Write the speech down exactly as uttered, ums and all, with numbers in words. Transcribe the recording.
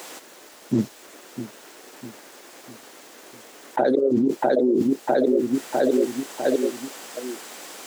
إمم، إمم، إمم، إمم. حاجة حاجة حاجة حاجة حاجة حاجة